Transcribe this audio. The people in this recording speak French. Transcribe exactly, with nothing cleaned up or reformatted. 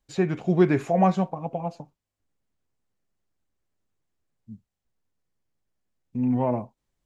Essaye de trouver des formations par rapport à ça. Voilà.